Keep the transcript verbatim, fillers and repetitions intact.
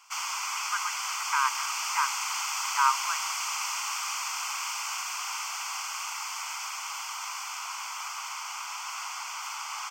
พรุ่งนี้มันวันหยุดราชการนะรู้อย่างหยุดยาวด้วย